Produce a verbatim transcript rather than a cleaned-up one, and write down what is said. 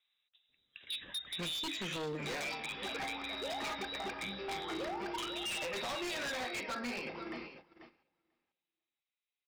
What's pictures over there? Yeah. If it's on the internet, it's a meme.